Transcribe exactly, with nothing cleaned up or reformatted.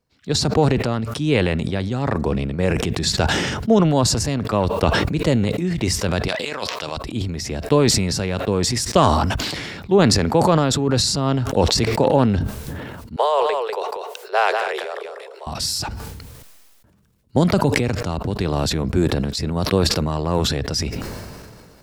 jossa pohditaan kielen ja jargonin merkitystä, muun muassa sen kautta, miten ne yhdistävät ja erottavat ihmisiä toisiinsa ja toisistaan. Luen sen kokonaisuudessaan. Otsikko on Maallikko lääkärijargonin maassa. Montako kertaa potilaasi on pyytänyt sinua toistamaan lauseitasi?